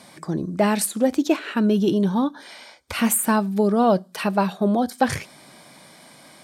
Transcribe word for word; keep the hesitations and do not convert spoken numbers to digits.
کنیم. در صورتی که همه اینها تصورات، توهمات و